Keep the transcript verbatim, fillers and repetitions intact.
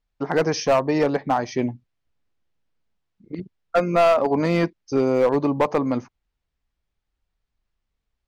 الحاجات الشعبية اللي احنا عايشينها. مين غنى أغنية آه، عود البطل ملفوف؟